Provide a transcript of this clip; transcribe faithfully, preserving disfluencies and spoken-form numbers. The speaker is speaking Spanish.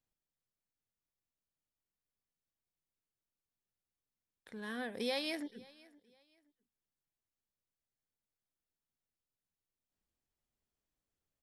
Claro, y ahí es,